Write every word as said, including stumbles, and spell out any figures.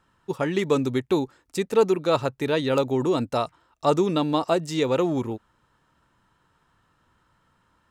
ಹಳ್ಳಿ ಬಂದುಬಿಟ್ಟು ಚಿತ್ರದುರ್ಗ ಹತ್ತಿರ ಯಳಗೋಡು ಅಂತ, ಅದು ನಮ್ಮ ಅಜ್ಜಿಯವರ ಊರು.